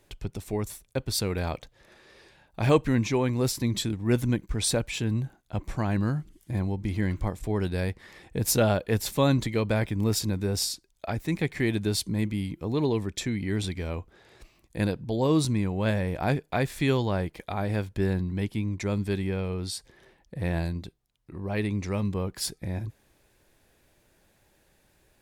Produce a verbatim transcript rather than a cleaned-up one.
to put the fourth episode out. I hope you're enjoying listening to Rhythmic Perception, a primer, and we'll be hearing part four today. It's uh, it's fun to go back and listen to this. I think I created this maybe a little over two years ago, and it blows me away. I, I feel like I have been making drum videos and writing drum books and